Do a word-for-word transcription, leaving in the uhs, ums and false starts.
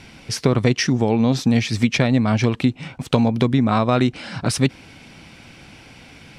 skôr väčšiu voľnosť, než zvyčajne manželky v tom období mávali. A svet